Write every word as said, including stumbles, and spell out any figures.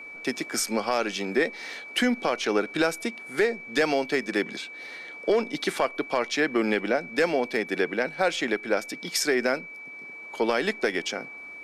tetik kısmı haricinde tüm parçaları plastik ve demonte edilebilir. on iki farklı parçaya bölünebilen, demonte edilebilen, her şeyle plastik, X-ray'den kolaylıkla geçen